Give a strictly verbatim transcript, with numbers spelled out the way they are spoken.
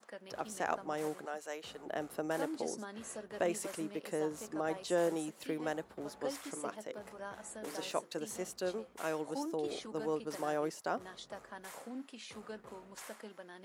I've set up my organisation M for Menopause basically because my journey through menopause was traumatic. It was a shock to the system. I always thought the world was my oyster.